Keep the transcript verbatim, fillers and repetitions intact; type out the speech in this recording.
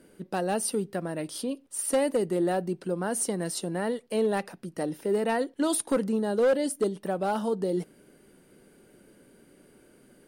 El Palacio Itamaraty, sede de la diplomacia nacional en la capital federal, los coordinadores del trabajo del